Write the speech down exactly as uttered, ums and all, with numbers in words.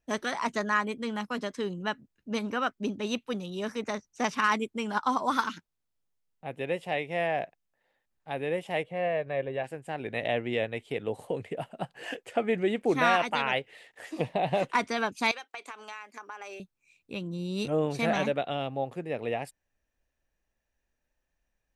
แล้วก็อาจจะนานนิดนึงนะกว่าจะถึงแบบเบนก็แบบบินไปญี่ปุ่นอย่างนี้ก็คือจะจะช้านิดนึงนะอ้อว่าอาจจะได้ใช้แค่อาจจะได้ใช้แค่ในระยะสั้นๆหรือในแอเรียในเขตโลโก้เดียวถ้าบินไปญี่ปุ่นใช่น่าตาย อาจจะแบบอาจจะแบบใช้แบบไปทำงานทำอะไรอย่างนี้เออใช่ไหม ใช่อาจจะแบบเออมองขึ้นจากระยะ